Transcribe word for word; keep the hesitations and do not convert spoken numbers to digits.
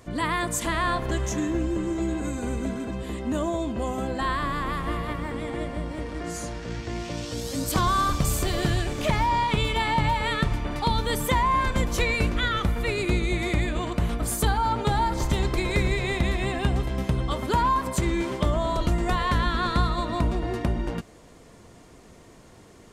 Let's have the truth, no more lies. Intoxicated, all this energy I feel, of so much to give, of love to all around.